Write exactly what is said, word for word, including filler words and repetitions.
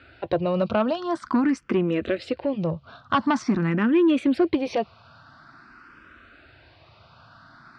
западного направления, скорость три метра в секунду. Атмосферное давление семьсот пятьдесят